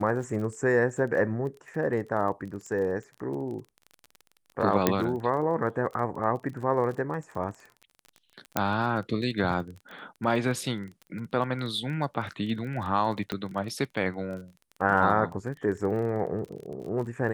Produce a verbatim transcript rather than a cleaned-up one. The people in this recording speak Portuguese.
Mas assim, no C S é, é muito diferente a Alp do C S pro, pra Pro Alp do Valorant. Valorant. É- A, a Alp do Valorant é mais fácil. Ah, tô ligado. Mas assim, um- pelo menos uma partida, um round e tudo mais, você pega um, Ah, uma. com certeza. Um, um, um diferente